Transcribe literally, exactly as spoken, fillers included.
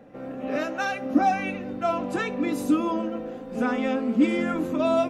And I pray, don't take me soon, 'cause I am here for